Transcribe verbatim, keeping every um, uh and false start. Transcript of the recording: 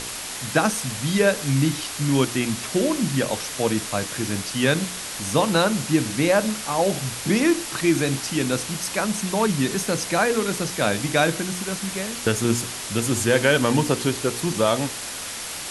dass wir nicht nur den Ton hier auf Spotify präsentieren, sondern wir werden auch Bild präsentieren. Das gibt's ganz neu hier. Ist das geil oder ist das geil? Wie geil findest du das, Miguel? Das ist, das ist sehr geil. Man muss natürlich dazu sagen,